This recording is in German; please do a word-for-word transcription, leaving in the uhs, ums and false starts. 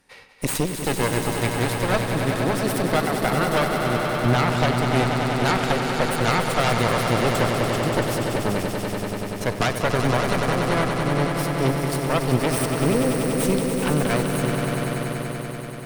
Geschichte der Republik Österreich und wie groß ist denn dann auf der anderen Seite die nachhaltige Nachhaltigkeitsnachfrage aus der Wirtschaft und Güterversicherungen? Seit Mai zweitausendneunzehn haben wir mit dem Export Invest Green viel Anreize